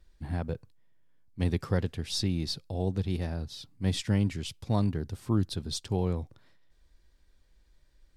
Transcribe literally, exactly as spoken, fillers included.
habit. May the creditor seize all that he has. May strangers plunder the fruits of his toil.